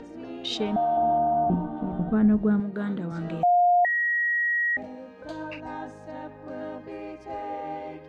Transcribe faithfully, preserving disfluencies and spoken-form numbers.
Shame mukwano gwa muganda wange.